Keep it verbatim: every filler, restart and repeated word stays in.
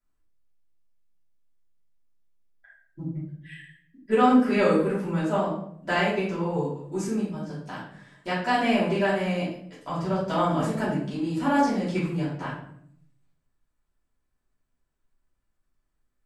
그런 그의 얼굴을 보면서 나에게도 웃음이 번졌다. 약간의 우리 간에 어, 들었던 어색한 느낌이 사라지는 기분이었다.